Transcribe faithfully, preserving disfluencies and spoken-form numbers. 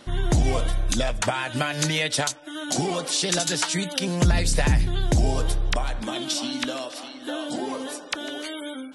Quote, love bad man nature. Quote, she love the street king lifestyle. Quote, bad man she love. Quote.